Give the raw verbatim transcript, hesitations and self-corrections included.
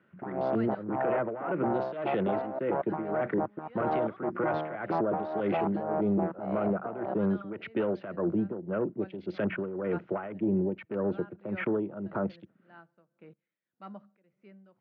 previously. Um, we could have a lot of them this session. As we say, it could be a record. Montana Free Press tracks legislation moving, among other things, which bills have a legal note, which is essentially a way of flagging which bills are potentially unconstitutional.